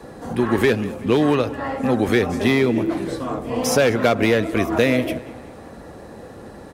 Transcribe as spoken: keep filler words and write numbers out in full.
do governo Lula, no governo Dilma, Sérgio Gabrielli presidente.